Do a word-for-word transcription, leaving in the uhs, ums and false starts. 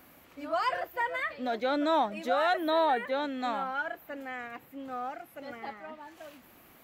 ¿Y vos, Rosana? No, yo no, yo no, yo no. No, Rosana, no, Rosana.